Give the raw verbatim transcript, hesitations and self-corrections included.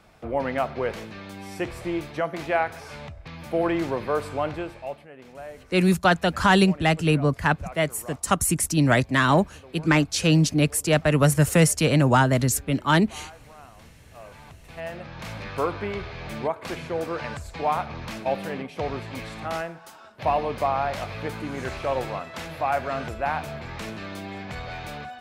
Warming up with sixty jumping jacks, forty reverse lunges, alternating legs. Then we've got the Carling Black Label Cup. That's the top sixteen right now. It might change next year, but it was the first year in a while that it's been on. Five rounds of ten burpee, ruck to shoulder, and squat, alternating shoulders each time, followed by a fifty meter shuttle run. Five rounds of that.